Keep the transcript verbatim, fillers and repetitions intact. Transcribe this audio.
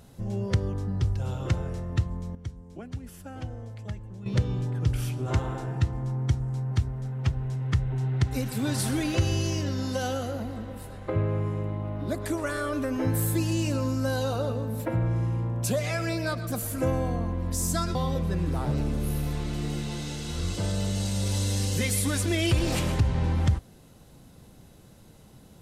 wouldn't die when we felt like we could fly. It was real love. Look around and feel love, tearing up the floor, some more than life. This was me.